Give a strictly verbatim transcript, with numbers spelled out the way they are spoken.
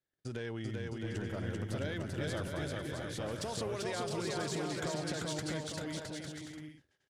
The day we, the day we, we drink on here. Today, today is our Friday. So it's also one of the options when you call, text, tweet, tweet.